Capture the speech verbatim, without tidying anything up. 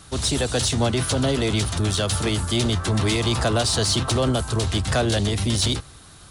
Otsiraka tsy malefanay ilay rivo-doza Freddy nitombo ery ka lasa cyclone tropicale nefa izy